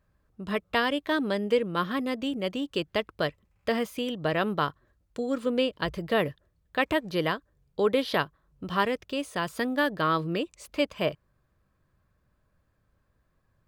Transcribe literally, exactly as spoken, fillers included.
भट्टारिका मंदिर महानदी नदी के तट पर, तहसील बरंबा, पूर्व में अथगढ़, कटक जिला, ओडिशा, भारत के सासंगा गाँव में स्थित है।